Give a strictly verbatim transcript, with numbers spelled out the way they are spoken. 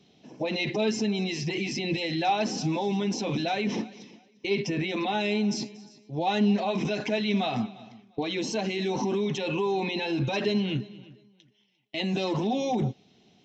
When a person is in their last moments of life, it reminds one of the kalima. وَيُسَهِّلُ خُرُوجَ الرُّوحِ مِنَ الْبَدَنِ. And the ruh